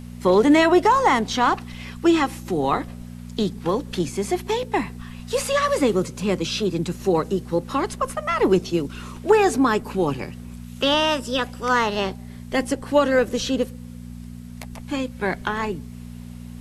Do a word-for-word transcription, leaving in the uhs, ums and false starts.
Fold, and there we go, Lamb Chop. We have four equal pieces of paper. You see, I was able to tear the sheet into four equal parts. What's the matter with you? Where's my quarter? There's your quarter. That's a quarter of the sheet of paper. I